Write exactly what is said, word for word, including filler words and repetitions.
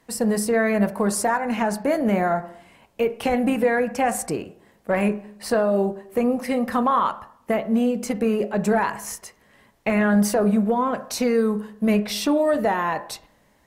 In this area, and of course Saturn has been there, it can be very testy, right? So things can come up that need to be addressed. And so you want to make sure that